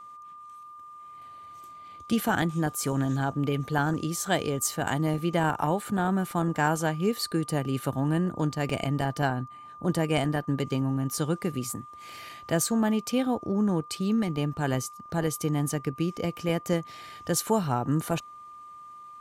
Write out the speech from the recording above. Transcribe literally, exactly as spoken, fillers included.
Die Vereinten Nationen haben den Plan Israels für eine Wiederaufnahme von Gaza-Hilfsgüterlieferungen unter geänderter, unter geänderten Bedingungen zurückgewiesen. Das humanitäre UNO-Team in dem Paläst- Palästinensergebiet erklärte, das Vorhaben